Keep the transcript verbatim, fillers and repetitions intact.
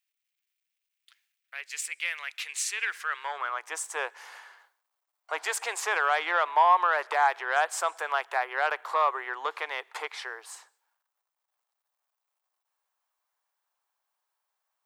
Right? Just again, like consider for a moment, like just to, like just consider, right? You're a mom or a dad, you're at something like that, you're at a club or you're looking at pictures.